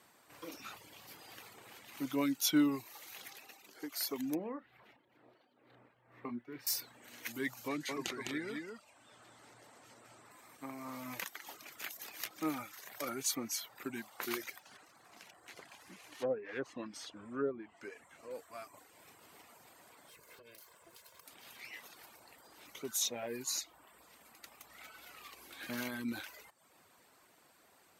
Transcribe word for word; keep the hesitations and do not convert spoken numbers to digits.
We're going to pick some more from this big bunch, bunch over, over here. here. Uh, uh, oh, this one's pretty big. Oh yeah, this one's really big. Oh wow. Good size. And